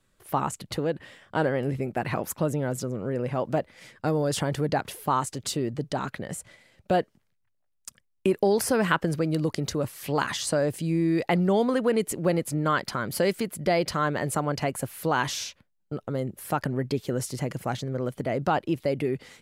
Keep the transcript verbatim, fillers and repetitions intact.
faster to it. I don't really think that helps. Closing your eyes doesn't really help, but I'm always trying to adapt faster to the darkness. But it also happens when you look into a flash. So if you, and normally when it's when it's nighttime. So if it's daytime and someone takes a flash, I mean, fucking ridiculous to take a flash in the middle of the day, but if they do,